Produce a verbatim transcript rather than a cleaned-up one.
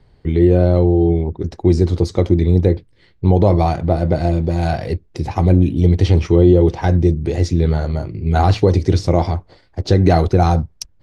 كلية وكويزات وتاسكات ودنيتك. الموضوع بقى بقى بقى, بقى تتحمل ليميتيشن شوية وتحدد، بحيث ان ما ما ما عادش وقت كتير الصراحة هتشجع وتلعب.